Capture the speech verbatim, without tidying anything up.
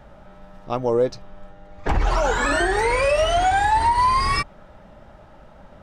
I'm worried.